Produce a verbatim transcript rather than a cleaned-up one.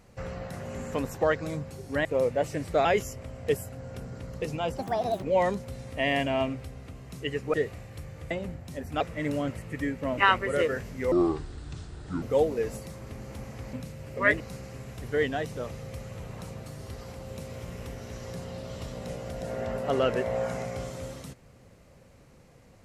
from the sparkling rain. So that's just the ice. It's it's nice, warm, and um, it just it. And it's not anyone to do from, from whatever your goal is. I mean, it's very nice though. I love it.